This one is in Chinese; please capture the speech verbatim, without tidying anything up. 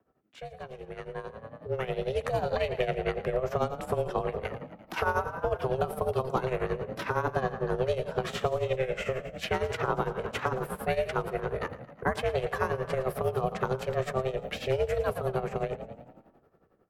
这个里面呢，每一个类别里面，比如说风投里面，它不同的风投管理人，他的能力和收益率是千差万别，差得非常非常远。而且你看这个风投长期的收益，平均的风投收益